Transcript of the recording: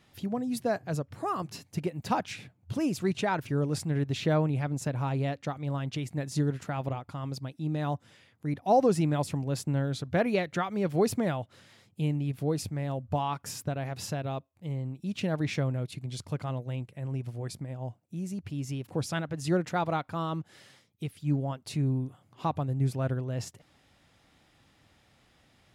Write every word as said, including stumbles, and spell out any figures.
If you want to use that as a prompt to get in touch, please reach out. If you're a listener to the show and you haven't said hi yet, drop me a line. Jason at zero to travel dot com is my email. Read all those emails from listeners. Or better yet, drop me a voicemail in the voicemail box that I have set up in each and every show notes. You can just click on a link and leave a voicemail. Easy peasy. Of course, sign up at zero to travel dot com if you want to hop on the newsletter list.